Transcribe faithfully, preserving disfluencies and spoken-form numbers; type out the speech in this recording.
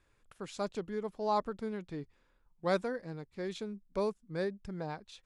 for such a beautiful opportunity, weather and occasion both made to match.